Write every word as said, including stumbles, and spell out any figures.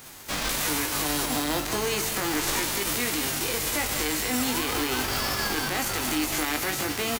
Release from restricted duty, effective immediately. The best of these drivers are being